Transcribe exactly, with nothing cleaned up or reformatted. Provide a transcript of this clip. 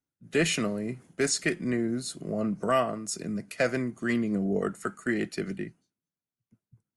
Additionally, Biscuit News won bronze in the Kevin Greening Award for creativity.